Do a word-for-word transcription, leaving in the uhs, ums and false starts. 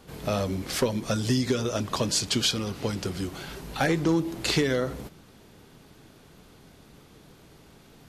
um, from a legal and constitutional point of view. I don't care